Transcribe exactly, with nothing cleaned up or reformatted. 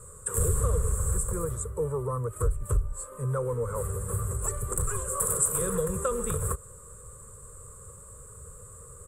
This village is overrun with refugees, and no one will help them. 结盟当地